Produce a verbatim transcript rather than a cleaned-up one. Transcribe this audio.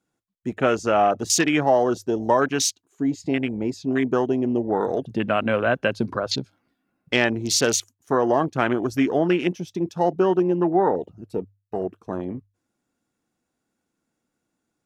because uh, the City Hall is the largest freestanding masonry building in the world. Did not know that. That's impressive. And he says for a long time it was the only interesting tall building in the world. It's a bold claim.